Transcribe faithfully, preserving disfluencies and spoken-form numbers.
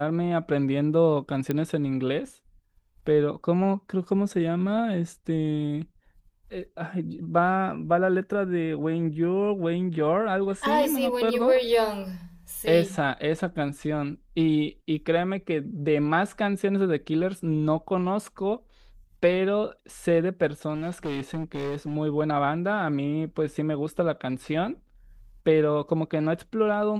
aprendiendo canciones en inglés, pero ¿cómo, creo, cómo se llama? Este, eh, ay, va, va la letra de When You're, When You're, algo así, Ay, no me sí, When You Were acuerdo. Young. Sí. Esa, esa canción. Y, y créeme que de más canciones de The Killers no conozco, pero sé de personas que dicen que es muy buena banda. A mí, pues sí me gusta la canción, pero como que no he explorado